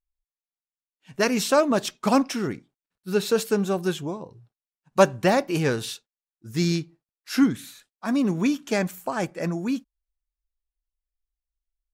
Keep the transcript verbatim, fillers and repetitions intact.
That is so much contrary to the systems of this world. But that is the truth. I mean, we can fight and we